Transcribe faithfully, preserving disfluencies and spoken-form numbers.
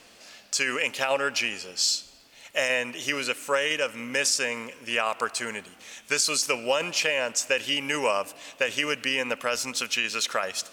to encounter Jesus, and he was afraid of missing the opportunity. This was the one chance that he knew of that he would be in the presence of Jesus Christ.